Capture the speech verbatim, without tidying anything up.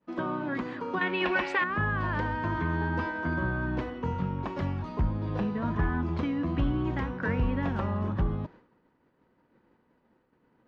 When you were sad, you don't have to be that great at all.